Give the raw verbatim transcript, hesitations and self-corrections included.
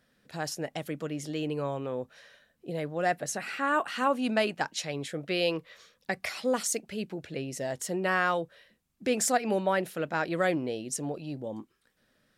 person that everybody's leaning on or, you know, whatever. So how, how have you made that change from being a classic people pleaser to now being slightly more mindful about your own needs and what you want?